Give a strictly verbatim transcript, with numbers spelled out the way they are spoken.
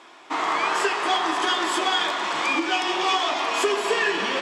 C'est comme les Scottish Swag, vous allez voir, Souci.